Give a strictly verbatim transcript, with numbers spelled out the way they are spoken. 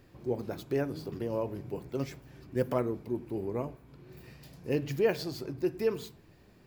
Córrego das Pedras, também é uma obra importante, né, para o produtor rural. É, diversas, temos